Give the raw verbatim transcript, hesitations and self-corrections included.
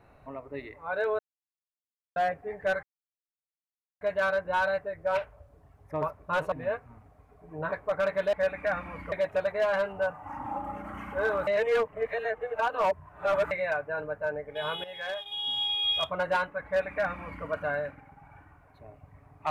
मामला बताइए। अरे वो एक्टिंग करके जा रहे जा रहे थे हाँ सब नाक पकड़ के ले खेल के हम उसको चले गया है अंदर गया जान बचाने के लिए हम ही गए अपना जान पे खेल के हम उसको बचाए। अच्छा